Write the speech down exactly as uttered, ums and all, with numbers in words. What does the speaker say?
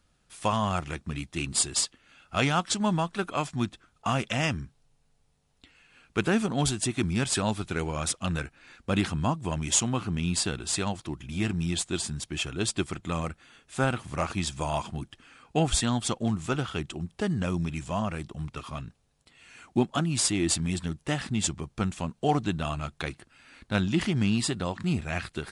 Vaarlik met die tenses. Hy haak sommer maklik af met I am. Party van ons het seker meer selfvertroue as ander, maar die gemak waarmee sommige mense hulle self tot leermeesters en spesialiste verklaar, verg wraggies waagmoed, of selfs 'n onwilligheid om te nou met die waarheid om te gaan. Oom Annie sê as 'n mens nou tegnies op 'n punt van orde daarna kyk, dan lieg die mense dalk nie regtig